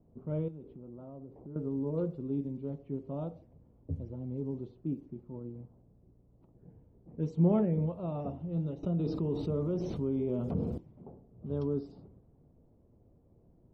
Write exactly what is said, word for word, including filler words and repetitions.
Pray that you allow the Spirit of the Lord to lead and direct your thoughts as I'm able to speak before you. This morning uh, in the Sunday school service, we uh, there was